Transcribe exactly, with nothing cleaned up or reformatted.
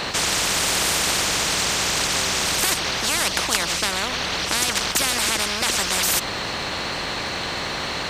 You're a queer fellow. I've done had enough of this.